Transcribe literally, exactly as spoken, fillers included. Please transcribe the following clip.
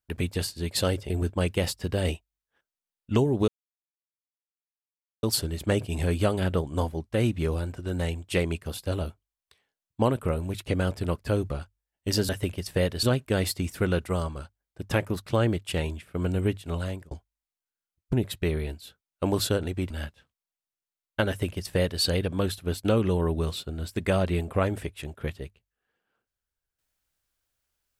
to be just as exciting with my guest today. Laura Wilson is making her young adult novel debut under the name Jamie Costello. Monochrome, which came out in October, is, as I think it's fair to say, a zeitgeisty thriller drama that tackles climate change from an original angle. An experience, and will certainly be that. And I think it's fair to say that most of us know Laura Wilson as the Guardian crime fiction critic.